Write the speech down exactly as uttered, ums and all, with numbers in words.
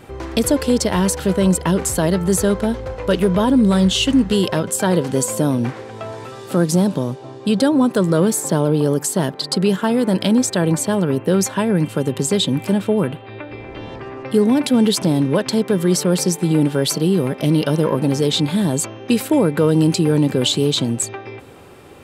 It's okay to ask for things outside of the ZOPA, but your bottom line shouldn't be outside of this zone. For example, you don't want the lowest salary you'll accept to be higher than any starting salary those hiring for the position can afford. You'll want to understand what type of resources the university or any other organization has before going into your negotiations.